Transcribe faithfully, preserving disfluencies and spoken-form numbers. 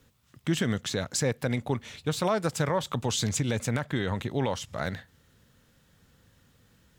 kysymyksiä. Se, että niin kun, jos sä laitat sen roskapussin silleen, että se näkyy johonkin ulospäin,